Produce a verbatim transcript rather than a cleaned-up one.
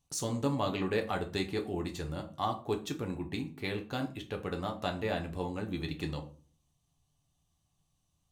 സ്വന്തം മകളുടെ അടുത്തേക്ക് ഓടിച്ചെന്ന് ആ കൊച്ചു പെൺകുട്ടി കേൾക്കാൻ ഇഷ്ടപ്പെടുന്ന തൻ്റെ അനുഭവങ്ങൾ വിവരിക്കുന്നു.